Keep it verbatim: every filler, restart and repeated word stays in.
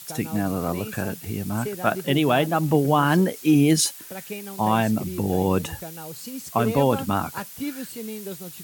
think now that I look at it here, Mark. But anyway, number one is I'm bored. I'm bored, Mark.